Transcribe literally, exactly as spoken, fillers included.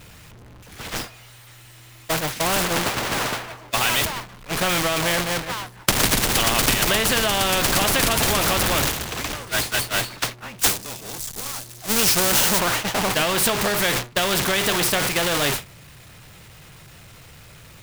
I can find him. Behind me. I'm coming, bro. I'm here. I'm here. I don't know how to. I mean, this is uh, caustic, caustic one, caustic one. Nice, nice, nice. I killed the whole squad. I'm just running around. That was so perfect. That was great that we stuck together like.